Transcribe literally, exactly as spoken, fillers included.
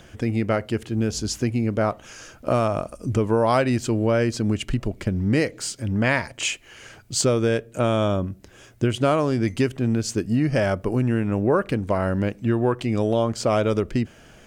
Thinking about giftedness is thinking about uh, the varieties of ways in which people can mix and match so that um, there's not only the giftedness that you have, but when you're in a work environment, you're working alongside other people.